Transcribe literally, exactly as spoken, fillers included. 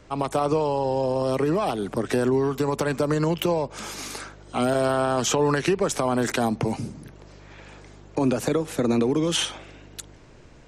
Ha matado el rival, porque los últimos treinta minutos eh, solo un equipo estaba en el campo. Onda Cero, Fernando Burgos.